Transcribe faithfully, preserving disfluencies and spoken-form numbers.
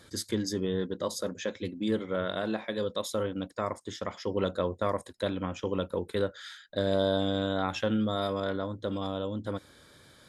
سكيلز بتأثر بشكل كبير. أقل حاجة بتأثر إنك تعرف تشرح شغلك أو تعرف تتكلم عن شغلك أو كده. آه، عشان ما لو أنت ما لو أنت ما